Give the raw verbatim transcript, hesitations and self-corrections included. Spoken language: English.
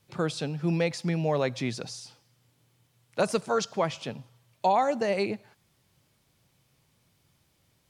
person who makes me more like Jesus? That's the first question. Are they